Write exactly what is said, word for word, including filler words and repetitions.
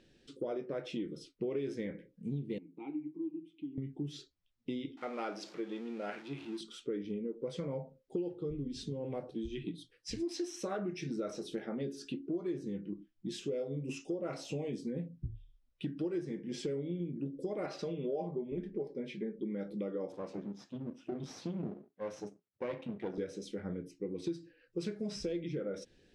qualitativas. Por exemplo, inventário de produtos químicos e análise preliminar de riscos para a higiene ocupacional, colocando isso numa matriz de risco. Se você sabe utilizar essas ferramentas, que, por exemplo, isso é um dos corações, né? Que, por exemplo, isso é um do coração, um órgão muito importante dentro do método H O Fácil Agentes Químicos, que eu ensino essas técnicas e essas ferramentas para vocês, você consegue gerar essa.